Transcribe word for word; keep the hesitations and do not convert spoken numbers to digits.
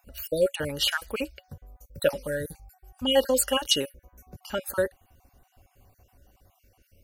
float during Shark Week? Don't worry, My Adults got you. Comfort